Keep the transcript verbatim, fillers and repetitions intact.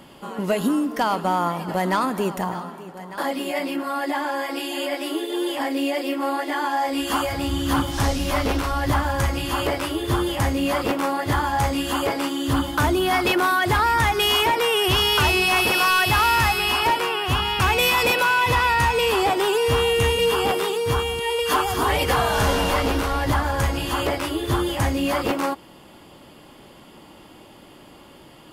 वहीं काबा बना देता। अली अली मौला अली अली अली अली मौला अली अली अली अली मौला अली अली अली अली मौला अली अली अली अली मौला अली अली अली मौला अली अली अली मौला अली अली अली मौला अली अली अली अली